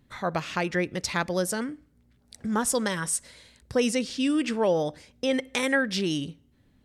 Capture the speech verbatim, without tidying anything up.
carbohydrate metabolism. Muscle mass plays a huge role in energy